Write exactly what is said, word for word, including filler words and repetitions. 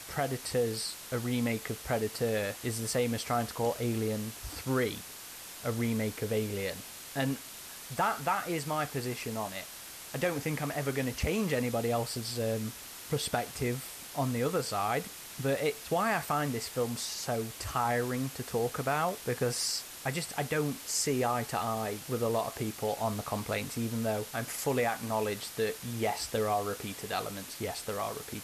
Predator's a remake of Predator is the same as trying to call Alien three a remake of Alien. And that that is my position on it. I don't think I'm ever going to change anybody else's um, perspective on the other side, but it's why I find this film so tiring to talk about, because I just I don't see eye to eye with a lot of people on the complaints, even though I fully acknowledge that yes, there are repeated elements, yes, there are repeated